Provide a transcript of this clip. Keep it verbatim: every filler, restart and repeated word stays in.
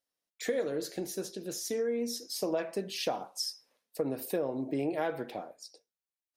Trailers consist of a series selected shots from the film being advertised.